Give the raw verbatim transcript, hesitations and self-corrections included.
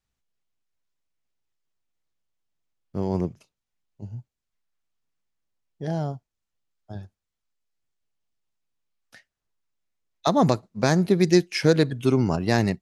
O olabilir. Hı hı. Ya. Evet. Ama bak bence bir de şöyle bir durum var. Yani